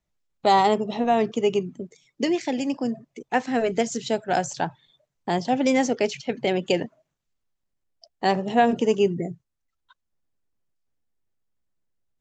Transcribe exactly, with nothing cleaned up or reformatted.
فانا كنت بحب اعمل كده جدا. ده بيخليني كنت افهم الدرس بشكل اسرع. انا مش عارفه ليه الناس ما كانتش بتحب تعمل كده. انا كنت بحب اعمل كده جدا.